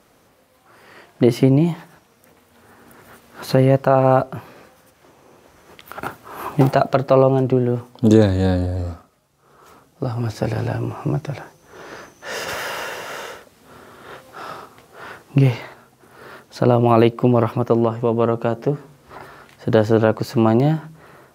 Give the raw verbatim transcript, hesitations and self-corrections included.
Di sini saya tak minta pertolongan dulu. Iya, iya, iya. Ya. Allahumma shalli ala Muhammad. Nggih. Assalamualaikum warahmatullahi wabarakatuh. Saudara-saudaraku semuanya,